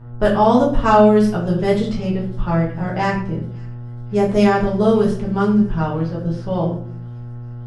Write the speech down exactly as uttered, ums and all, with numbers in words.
but all the powers of the vegetative part are active, yet they are the lowest among the powers of the soul.